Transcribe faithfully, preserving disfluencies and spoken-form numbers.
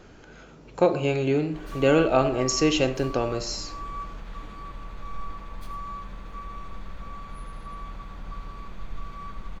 Kok Heng Leun, Darrell Ang and Sir Shenton Thomas.